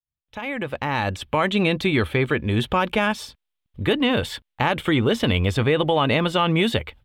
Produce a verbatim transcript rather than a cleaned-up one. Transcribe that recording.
Tired of ads barging into your favorite news podcasts? Good news. Ad-free listening is available on Amazon Music.